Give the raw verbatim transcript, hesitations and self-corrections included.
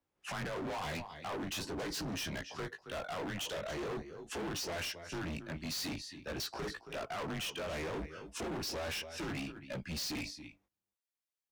Find out why Outreach is the right solution at click.outreach.io forward slash 30 MPC. That is click.outreach.io forward slash 30 MPC.